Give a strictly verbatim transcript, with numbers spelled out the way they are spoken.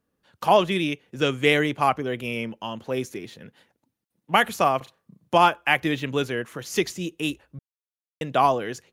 Call of Duty is a very popular game on PlayStation. Microsoft bought Activision Blizzard for sixty-eight billion dollars